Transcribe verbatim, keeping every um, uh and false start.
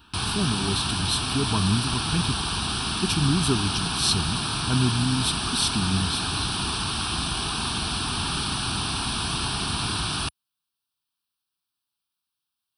Former was to be secured by means of a pentacle, which removes original sin and removes pristine innocence.